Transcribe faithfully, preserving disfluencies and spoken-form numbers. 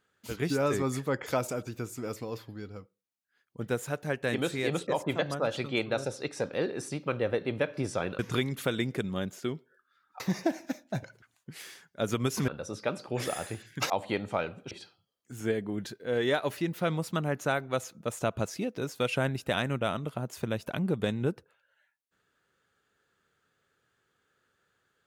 Richtig. Ja, das war super krass, als ich das zum ersten Mal ausprobiert habe. Und das hat halt dein ihr müsst, C S S. Ihr müsst mal auf die Webseite gehen, dass das X M L ist, sieht man der, dem Webdesign an. Dringend verlinken, meinst du? Also müssen wir. Das ist ganz großartig. Auf jeden Fall. Sehr gut. Äh, ja, auf jeden Fall muss man halt sagen, was, was da passiert ist. Wahrscheinlich der ein oder andere hat es vielleicht angewendet.